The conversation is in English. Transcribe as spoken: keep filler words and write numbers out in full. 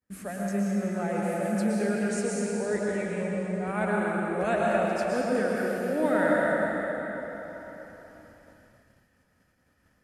Friends in your life, friends who are there to support you no matter what. That's what they're for.